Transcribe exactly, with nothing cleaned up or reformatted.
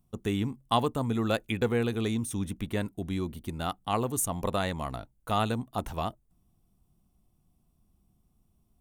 ത്തെയും അവ തമ്മിലുള്ള ഇടവേളകളെയും സൂചിപ്പിക്കാൻ ഉപയോഗിക്കുന്ന അളവ് സമ്പ്രദായമാണ് കാലം അഥവാ